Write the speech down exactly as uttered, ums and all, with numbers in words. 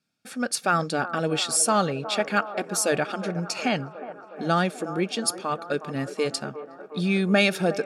From its founder, Aloysius Sali, check out episode one hundred ten, live from Regent's Park Open Air Theatre. You may have heard that